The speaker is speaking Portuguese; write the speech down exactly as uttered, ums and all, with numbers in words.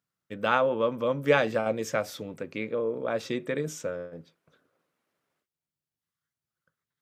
Me dá, vamos, vamos viajar nesse assunto aqui que eu achei interessante.